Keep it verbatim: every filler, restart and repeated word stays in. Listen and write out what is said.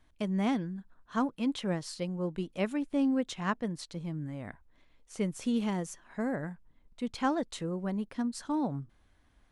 And then, how interesting will be everything which happens to him there, since he has her to tell it to when he comes home.